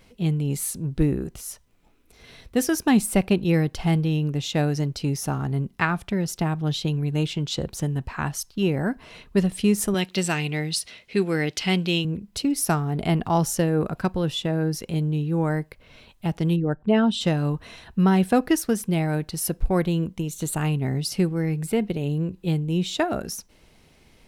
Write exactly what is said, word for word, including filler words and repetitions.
in these booths. This was my second year attending the shows in Tucson, and after establishing relationships in the past year with a few select designers who were attending Tucson and also a couple of shows in New York at the New York Now show, my focus was narrowed to supporting these designers who were exhibiting in these shows.